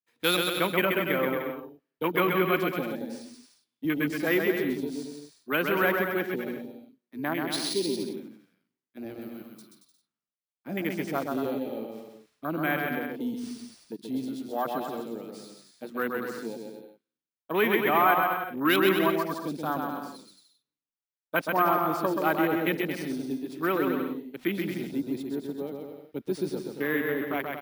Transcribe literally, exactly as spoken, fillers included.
Don't, don't get up and go. Don't go do a bunch of things. You have been saved with Jesus, resurrected with him, and now you're sitting with him in the heavenly places. I think it's this idea of unimaginable peace that Jesus washes over us as we're able to sit. I believe that God really wants to spend time with us. That's why this whole idea of intimacy, it's really, Ephesians is a deeply spiritual book, but this is a very, very practical